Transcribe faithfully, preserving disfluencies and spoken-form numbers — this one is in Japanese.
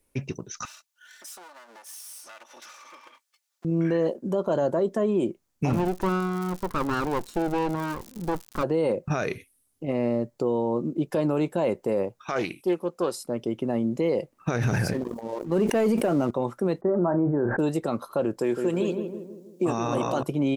いってことですか。そうなんです。なるほど。で、だから大体、アメリカとか、まあ、あるいは中米のどっかで、はい。えっと、一回乗り換えて、はい。っていうことをしなきゃいけないんで、はいはいはい。その乗り換え時間なんかも含めて、まあ、二十数時間かかるというふうに、まあ、一般的に